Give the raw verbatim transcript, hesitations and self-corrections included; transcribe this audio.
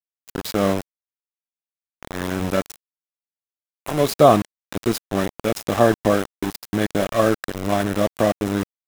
or so. And that's almost done at this point. That's the hard part, is to make that arc and line it up properly.